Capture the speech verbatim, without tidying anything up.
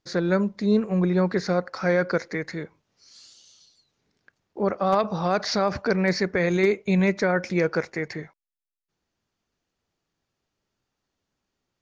वसल्लम तीन उंगलियों के साथ खाया करते थे और आप हाथ साफ करने से पहले इन्हें चाट लिया करते थे।